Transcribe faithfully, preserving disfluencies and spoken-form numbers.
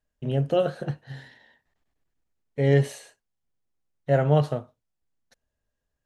quinientos es hermoso.